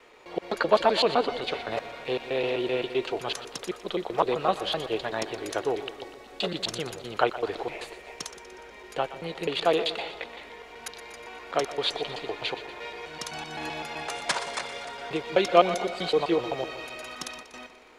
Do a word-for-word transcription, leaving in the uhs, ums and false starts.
飛ばした後にまずちょっとね、えー、入れ入れておきましょう。ということ以降までなぜ下に入れないというかどう真実にもに外交でこうです。だに手に下へして外交しておきましょう。で、外交の必要なもの